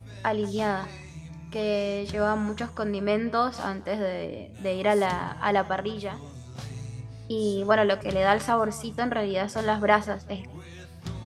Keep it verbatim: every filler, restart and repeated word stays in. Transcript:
alineada, que llevaba muchos condimentos antes de, de ir a la, a la parrilla. Y bueno, lo que le da el saborcito en realidad son las brasas. Es